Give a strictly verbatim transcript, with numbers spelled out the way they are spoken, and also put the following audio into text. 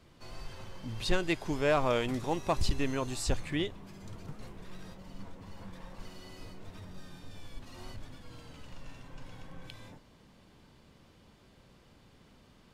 bien découvert euh, une grande partie des murs du circuit.